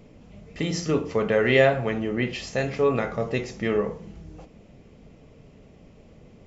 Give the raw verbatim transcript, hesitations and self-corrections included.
Please Look For Daria when YOU REACH Central Narcotics Bureau